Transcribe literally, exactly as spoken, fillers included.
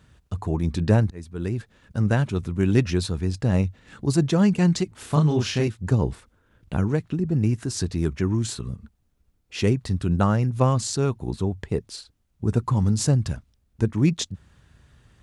according to Dante's belief and that of the religious of his day, was a gigantic funnel-shaped gulf directly beneath the city of Jerusalem, shaped into nine vast circles or pits, with a common center that reached